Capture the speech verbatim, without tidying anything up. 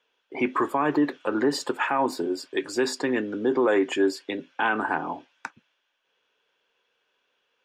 He provided a list of houses existing in the Middle Ages in Anhaux.